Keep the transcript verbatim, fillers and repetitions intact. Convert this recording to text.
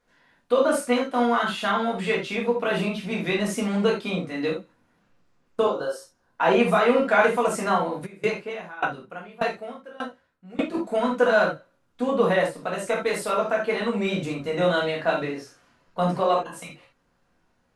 Todas tentam achar um objetivo pra gente viver nesse mundo aqui, entendeu? Todas. Aí vai um cara e fala assim: não, viver aqui é errado. Pra mim vai contra, muito contra tudo o resto. Parece que a pessoa ela tá querendo mídia, entendeu? Na minha cabeça. Quando coloca assim.